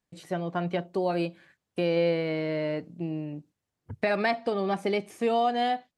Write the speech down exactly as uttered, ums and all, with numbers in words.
ci siano tanti attori che mh, permettono una selezione